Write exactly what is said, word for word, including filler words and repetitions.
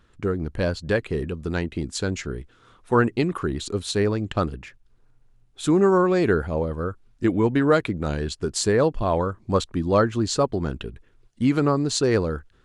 during the past decade of the nineteenth century for an increase of sailing tonnage. Sooner or later, however, it will be recognized that sail power must be largely supplemented, even on the sailor,